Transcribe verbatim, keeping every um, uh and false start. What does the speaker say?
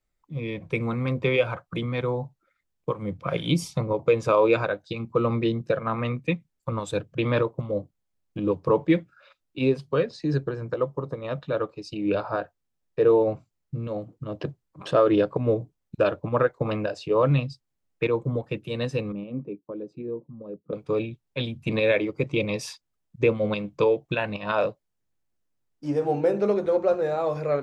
Eh, tengo en mente viajar primero por mi país. Tengo pensado viajar aquí en Colombia internamente, conocer primero como lo propio y después, si se presenta la oportunidad, claro que sí viajar. Pero no, no te sabría como dar como recomendaciones, pero como que tienes en mente, cuál ha sido como de pronto el, el itinerario que tienes de momento planeado. Y de momento lo que tengo planeado es